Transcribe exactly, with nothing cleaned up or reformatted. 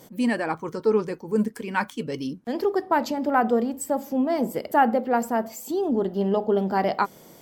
vine de la purtătorul de cuvânt Crina Chibedi. Întrucât pacientul a dorit să fumeze, s-a deplasat singur din locul în care a